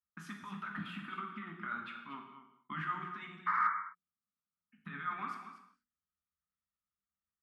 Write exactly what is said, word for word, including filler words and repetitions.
Esse povo tá criticando o quê, cara? Tipo, o jogo tem... Teve algumas...